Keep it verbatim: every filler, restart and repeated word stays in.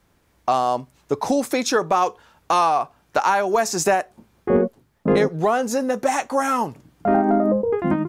Um, the cool feature about uh, the iOS is that it runs in the background.